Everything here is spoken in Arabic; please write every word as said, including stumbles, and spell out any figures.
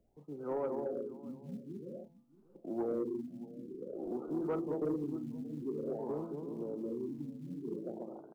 اللي هو ال- و- وفي برضه فيلم